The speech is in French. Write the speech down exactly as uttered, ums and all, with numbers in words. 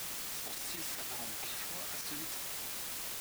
Son style s'apparente parfois à celui